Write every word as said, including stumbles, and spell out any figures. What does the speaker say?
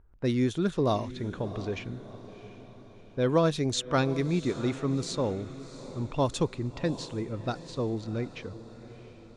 They used little art in composition. Their writing sprang immediately from the soul and partook intensely of that soul's nature.